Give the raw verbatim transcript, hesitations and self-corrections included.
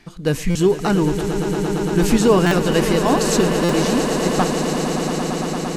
d'un fuseau à l'autre. Le fuseau horaire de référence, celui d'origine, est parti.